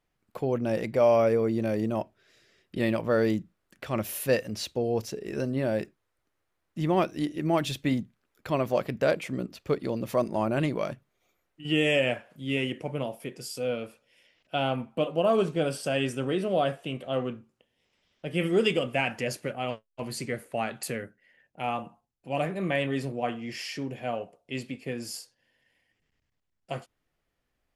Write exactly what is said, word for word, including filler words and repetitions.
coordinated guy, or, you know, you're not, you know, you're not very kind of fit and sporty, then, you know, you might, it might just be kind of like a detriment to put you on the front line anyway. Yeah, yeah, you're probably not fit to serve. Um, but what I was gonna say is the reason why I think I would, like, if it really got that desperate, I'd obviously go fight too. Um, but I think the main reason why you should help is because, like,